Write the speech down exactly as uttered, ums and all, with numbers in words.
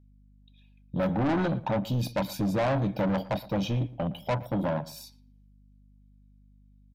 La Gaule, conquise par César, est alors partagée en trois provinces.